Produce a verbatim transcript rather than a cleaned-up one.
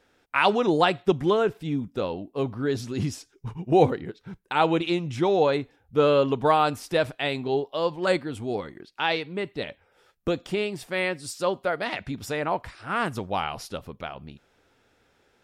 I would like the blood feud, though, of Grizzlies Warriors. I would enjoy the LeBron Steph angle of Lakers Warriors. I admit that. But Kings fans are so third. Man, people saying all kinds of wild stuff about me.